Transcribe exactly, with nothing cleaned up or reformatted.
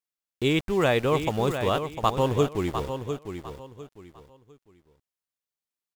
এইটো ৰাইডৰ সময়ছোৱাত পাতল হৈ পৰিব।